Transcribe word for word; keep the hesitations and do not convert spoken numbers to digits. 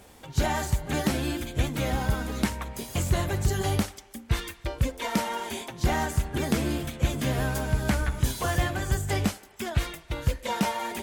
Just believe in you. It's never too late. You got it. Just believe in you. Whatever's at stake, you got it.